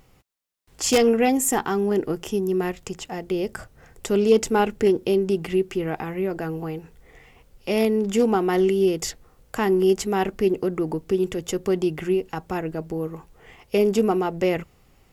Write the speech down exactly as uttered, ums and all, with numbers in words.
Chieng' rieny saa ang'wen okinyi mar tich adek, to liet mar piny en digri piero ariyo gang'wen. En juma maliet ka ng'ich mar piny oduogo piny to chopo digri apar gaboro. En juma maber.